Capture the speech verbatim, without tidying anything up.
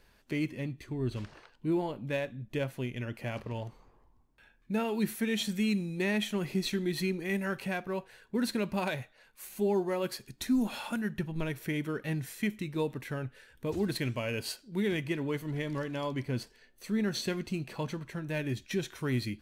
faith and tourism. We want that definitely in our capital. Now that we've finished the National History Museum in our capital, we're just going to buy four relics, two hundred diplomatic favor, and fifty gold per turn. But we're just going to buy this. We're going to get away from him right now because three hundred seventeen culture per turn, that is just crazy.